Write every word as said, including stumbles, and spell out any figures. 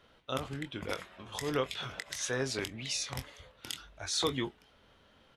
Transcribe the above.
un rue de la Vreloppe, seize, huit cents à Soyaux